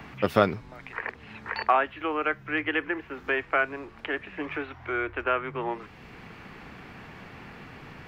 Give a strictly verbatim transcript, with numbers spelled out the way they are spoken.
Efendim? Acil olarak buraya gelebilir misiniz? Beyefendinin kelepçesini çözüp e, tedavi uygulamamız.